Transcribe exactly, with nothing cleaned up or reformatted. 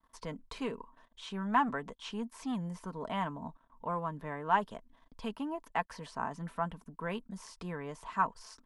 instant, too, she remembered that she had seen this little animal, or one very like it, taking its exercise in front of the great mysterious house.